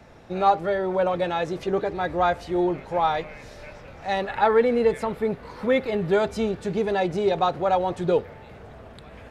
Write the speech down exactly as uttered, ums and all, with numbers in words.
Not very well organized. If you look at my graph, you will cry. And I really needed something quick and dirty to give an idea about what I want to do.